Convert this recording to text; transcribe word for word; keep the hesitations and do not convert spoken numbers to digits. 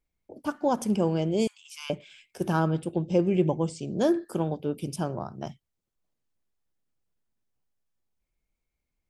타코 같은 경우에는 이제 그 다음에 조금 배불리 먹을 수 있는 그런 것도 괜찮은 것 같네.